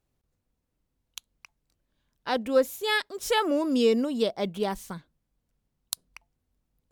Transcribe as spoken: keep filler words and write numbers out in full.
Aduosia nkyɛmu mmienu yɛ aduasa.